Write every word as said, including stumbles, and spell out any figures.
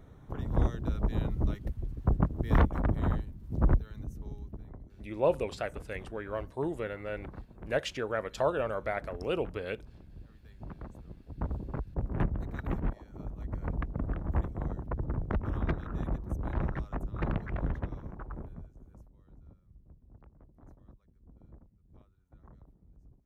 pretty hard uh, being like being a new parent during this whole thing. You love those type of things where you're unproven, and then next year we have a target on our back a little bit.